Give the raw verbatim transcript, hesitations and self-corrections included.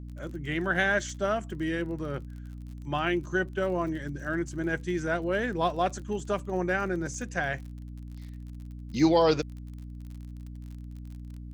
at the Gamer Hash stuff to be able to mine crypto on your and earning some N F Ts that way. Lot, lots of cool stuff going down in the city. You are the